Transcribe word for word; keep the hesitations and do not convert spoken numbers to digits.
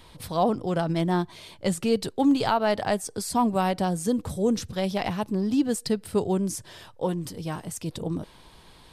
Frauen oder Männer. Es geht um die Arbeit als Songwriter, Synchronsprecher. Er hat einen Liebestipp für uns und ja, es geht um